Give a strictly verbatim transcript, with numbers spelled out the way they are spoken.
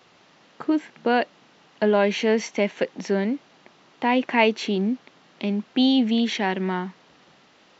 Cuthbert Aloysius Shepherdson Tay Kay Chin and P V Sharma